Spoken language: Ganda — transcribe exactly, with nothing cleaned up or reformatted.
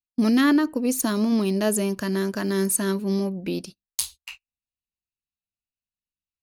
munaana ku bisaamu mwenda zenkanankana nsanvu mu bbiri.